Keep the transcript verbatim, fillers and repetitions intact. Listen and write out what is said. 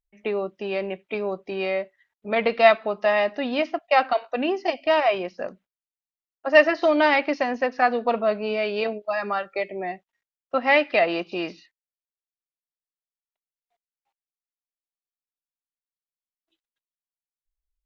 Nifty होती है, Nifty होती है, मिड कैप होता है, तो ये सब क्या कंपनीज है, क्या है ये सब? बस ऐसे सुना है कि सेंसेक्स आज ऊपर भागी है, ये हुआ है मार्केट में, तो है क्या ये चीज?